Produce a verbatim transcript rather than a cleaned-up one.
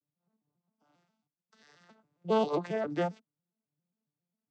Well, okay, I'm def